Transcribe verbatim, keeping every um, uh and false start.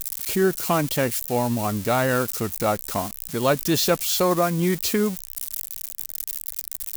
secure contact form on guy r cook dot com. If you like this episode on YouTube,